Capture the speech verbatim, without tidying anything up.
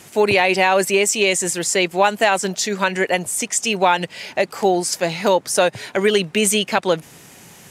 forty-eight hours, the S E S has received one thousand two hundred sixty-one calls for help. So a really busy couple of